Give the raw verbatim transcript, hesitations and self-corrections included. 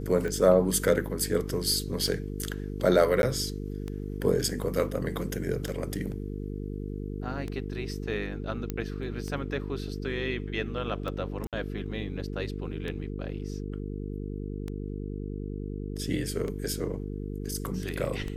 pones a buscar con ciertos, no sé, palabras, puedes encontrar también contenido alternativo. Ay, qué triste. Ando, precisamente justo estoy viendo en la plataforma de Filmin y no está disponible en mi país. Sí, eso, eso es complicado. Sí.